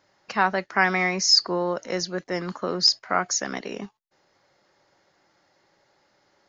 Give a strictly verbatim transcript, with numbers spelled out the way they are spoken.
Catholic Primary School is within close proximity.